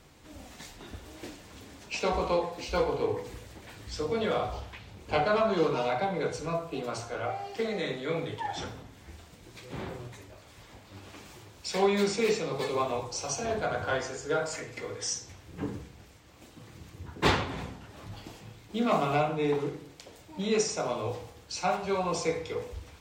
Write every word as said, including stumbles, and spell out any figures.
一言一言、そこには宝のような中身が詰まっていますから、丁寧に読んでいきましょう。そういう聖書の言葉のささやかな解説が説教です。今学んでいるイエス様の三条の説教、